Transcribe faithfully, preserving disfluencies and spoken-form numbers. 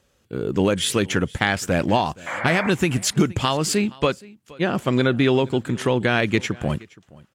uh, the legislature to pass that law. I happen to think it's good policy, but yeah, if I'm going to be a local control guy, I get your point.